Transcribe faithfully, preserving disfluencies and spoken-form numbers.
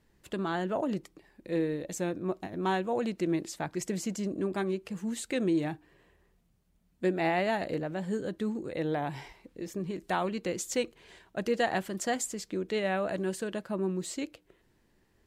Det er meget alvorligt, øh, altså meget alvorlig demens faktisk. Det vil sige, at de nogle gange ikke kan huske mere, hvem er jeg, eller hvad hedder du, eller sådan helt dagligdags ting. Og det, der er fantastisk jo, det er jo, at når så der kommer musik,